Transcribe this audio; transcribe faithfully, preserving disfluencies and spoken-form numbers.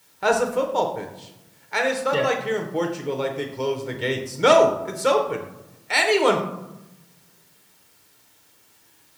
has a football pitch. And it's not yeah. like here in Portugal, like they close the gates. No, it's open. Anyone.